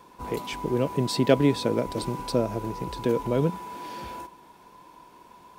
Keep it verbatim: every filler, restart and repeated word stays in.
pitch, but we're not in C W, so that doesn't uh, have anything to do at the moment.